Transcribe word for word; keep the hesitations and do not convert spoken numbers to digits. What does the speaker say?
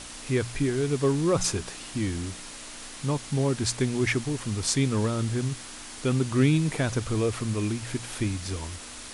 He appeared of a russet hue, not more distinguishable from the scene around him than the green caterpillar from the leaf it feeds on.